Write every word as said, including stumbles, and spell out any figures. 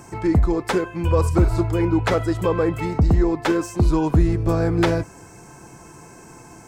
Pico tippen, was willst du bringen? Du kannst nicht mal mein Video dissen, so wie beim letzten.